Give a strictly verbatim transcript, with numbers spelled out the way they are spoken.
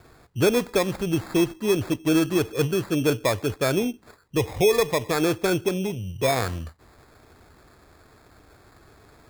When it comes to the safety and security of every single Pakistani, the whole of Afghanistan can be banned.